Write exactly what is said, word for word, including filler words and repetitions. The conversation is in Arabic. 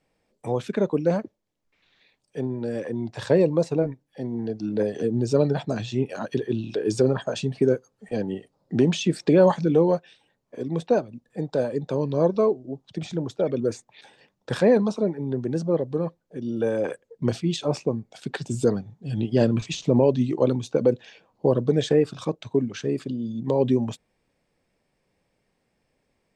هو الفكرة كلّها إن إن تخيّل مثلًا إن ال إن الزمن اللي إحنا عايشين ع ال ال الزمن اللي إحنا عايشين فيه ده يعني بيمشي في اتجاه واحد اللي هو المستقبل، أنت أنت هو النهارده وبتمشي للمستقبل بس. تخيّل مثلًا إن بالنسبة لربنا ال ما فيش أصلًا فكرة الزمن، يعني يعني ما فيش لا ماضي ولا مستقبل، هو ربنا شايف الخط كلّه، شايف الماضي والمس